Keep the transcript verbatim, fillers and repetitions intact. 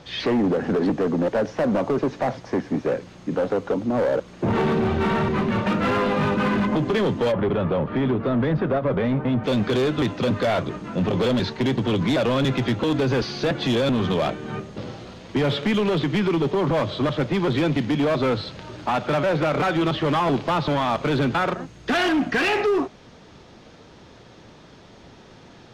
cheio da, da gente argumentar, sabe uma coisa, vocês façam o que vocês quiserem. E nós tocamos na hora. O primo pobre Brandão Filho também se dava bem em Tancredo e Trancado, um programa escrito por Guiarone que ficou dezessete anos no ar. E as pílulas de vidro doutor Ross, laxativas e antibiliosas, através da Rádio Nacional, passam a apresentar... Tancredo!